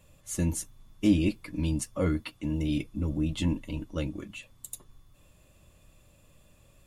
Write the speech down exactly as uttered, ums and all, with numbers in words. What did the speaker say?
since "eik" means oak in the Norwegian language.